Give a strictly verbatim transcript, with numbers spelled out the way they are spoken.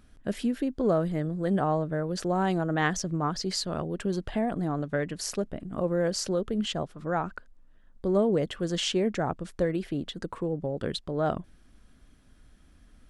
A few feet below him, Lynn Oliver was lying on a mass of mossy soil which was apparently on the verge of slipping over a sloping shelf of rock, below which was a sheer drop of thirty feet to the cruel boulders below.